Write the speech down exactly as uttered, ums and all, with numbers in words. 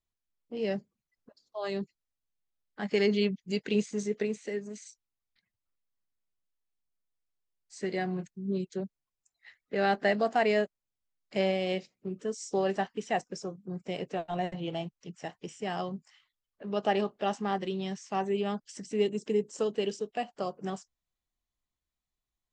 E é, sonho. Aquele de, de príncipes e princesas. Seria muito bonito. Eu até botaria é, muitas flores artificiais, porque eu, sou, não tenho- eu tenho alergia, né? Tem que ser artificial. Eu botaria roupa para as madrinhas, fazeria uma despedida despedida de solteiro super top. Não,